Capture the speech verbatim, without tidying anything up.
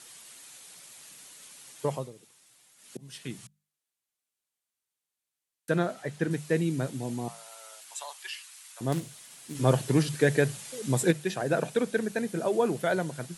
روح حضرتك ومشيت. انا الترم الثاني ما ما ما صعدتش تمام، ما رحتلوش كده كده ما سقطتش عادي، رحت له الترم الثاني في الاول وفعلا ما خدتش